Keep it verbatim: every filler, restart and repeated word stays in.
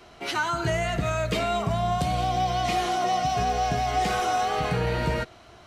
I'll never